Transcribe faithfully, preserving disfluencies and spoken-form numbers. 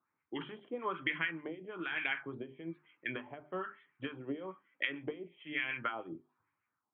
Ushishkin was behind major land acquisitions in the Hefer, Jezreel, and Beit Shean valleys.